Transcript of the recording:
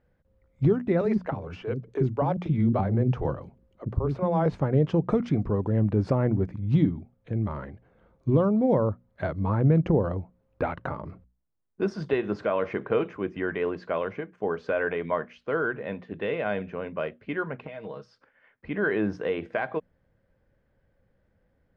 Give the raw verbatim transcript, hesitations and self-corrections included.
Your Daily Scholarship is brought to you by Mentoro, a personalized financial coaching program designed with you in mind. Learn more at my mentoro dot com. This is Dave the Scholarship Coach with your Daily Scholarship for Saturday, March third, and today I am joined by Peter McCandless. Peter is a faculty